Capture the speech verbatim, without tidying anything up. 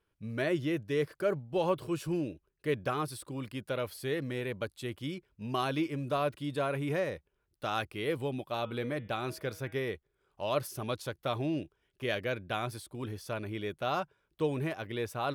میں یہ دیکھ کر بہت خوش ہوں کہ ڈانس اسکول کی طرف سے میرے بچے کی مالی امداد کی جا رہی ہے تاکہ وہ مقابلے میں ڈانس کر سکے، اور سمجھ سکتا ہوں کہ اگر ڈانس اسکول حصہ نہیں لیتا تو انہیں اگلے سال